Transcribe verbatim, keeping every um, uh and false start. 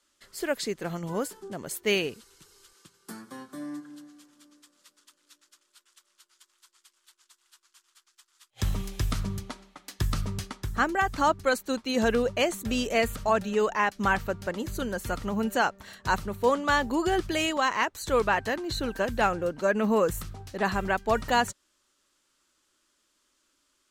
सुरक्षित रहनुहोस्। नमस्ते। हाम्रा थप प्रस्तुतिहरू एसबीएस अडियो एप मार्फत पनि सुन्न सक्नुहुन्छ। आफ्नो फोनमा गुगल प्ले वा एप स्टोरबाट निशुल्क डाउनलोड गर्नुहोस् र हाम्रा पोडकास्ट